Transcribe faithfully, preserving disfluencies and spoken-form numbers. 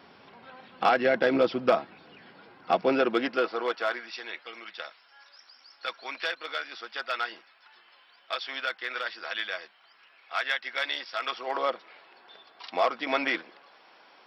आज या टाइमला सुद्धा आपण जर बघितलं सर्व चारी दिशेने कळमनुरीच्या तर कोणत्याही प्रकारची स्वच्छता नाही, असुविधा केंद्र असे झालेले आहेत। आज या ठिकाणी सांडोस रोडवर मारुती मंदिर